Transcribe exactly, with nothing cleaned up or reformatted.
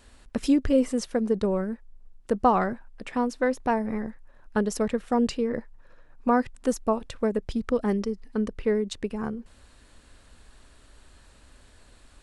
A few paces from the door, the bar, a transverse barrier, and a sort of frontier, marked the spot where the people ended and the peerage began.